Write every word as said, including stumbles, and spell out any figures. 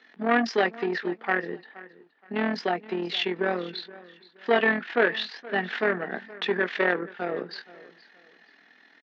Morns like these we parted, noons like these she rose, fluttering first, then firmer, to her fair repose.